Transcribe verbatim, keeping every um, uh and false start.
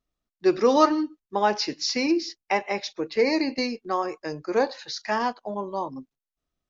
De bruorren meitsje tsiis en eksportearje dy nei in grut ferskaat oan lannen.